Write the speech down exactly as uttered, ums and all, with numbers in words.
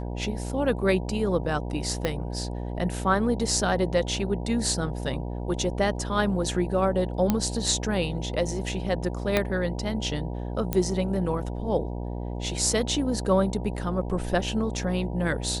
She thought a great deal about these things, and finally decided that she would do something, which at that time was regarded almost as strange as if she had declared her intention of visiting the North Pole. She said she was going to become a professional trained nurse.